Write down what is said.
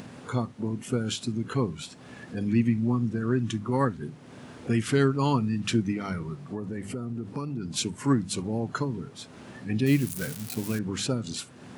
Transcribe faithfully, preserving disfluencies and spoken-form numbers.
cock boat fast to the coast, and leaving one therein to guard it, they fared on into the island, where they found abundance of fruits of all colors, and ate of them till they were satisfied.